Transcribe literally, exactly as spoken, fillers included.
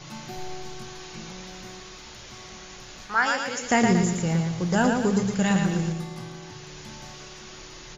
Майя Кристалинская. Куда уходят корабли?